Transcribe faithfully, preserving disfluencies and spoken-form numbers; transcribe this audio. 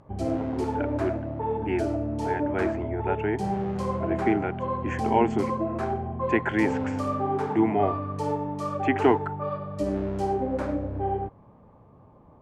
a good deal by advising you that way. But I feel that you should also take risks, do more. TikTok